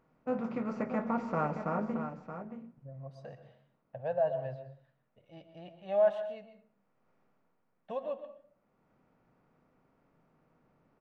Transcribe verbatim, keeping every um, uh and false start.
do que você quer passar, sabe? Não sei. É verdade mesmo. E, e, e eu acho que tudo